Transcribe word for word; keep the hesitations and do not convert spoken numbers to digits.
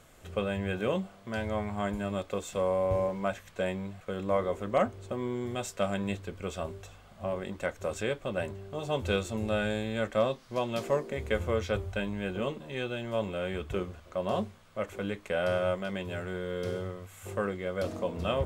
På den videoen, med en gang han er nødt til å merke den for laget for barn, så mister han nitti prosent av inntekten sin på den. Og samtidig som det gjør til at vanlige folk ikke får sett den videoen i den vanlige YouTube-kanalen. I hvert fall ikke med mindre du følger vedkommende.